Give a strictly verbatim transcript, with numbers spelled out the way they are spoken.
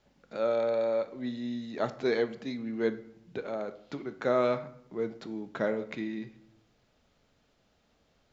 uh we after everything we went uh took the car went to karaoke